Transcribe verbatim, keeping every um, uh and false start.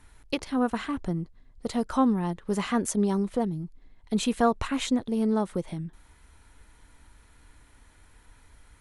It however happened that her comrade was a handsome young Fleming, and she fell passionately in love with him.